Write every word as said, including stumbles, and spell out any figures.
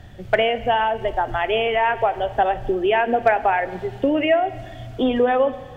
empresas, de camarera, cuando estaba estudiando para pagar mis estudios, y luego